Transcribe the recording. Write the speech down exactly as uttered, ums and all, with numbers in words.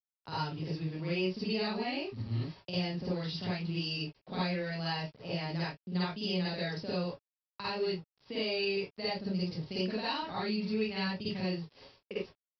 um, because we've been raised to be that way. Mm-hmm. And so we're just trying to be quieter and less and not, not be another. So I would say that's something to think about. Are you doing that because it's